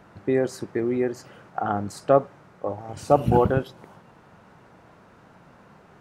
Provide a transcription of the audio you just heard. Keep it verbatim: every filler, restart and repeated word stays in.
pairs, superiors, and stub uh, sub borders